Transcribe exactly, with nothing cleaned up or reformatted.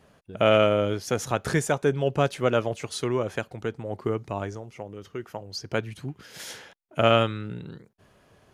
Euh, ça sera très certainement pas, tu vois, l'aventure solo à faire complètement en coop, par exemple, ce genre de truc. Enfin, on sait pas du tout. Euh,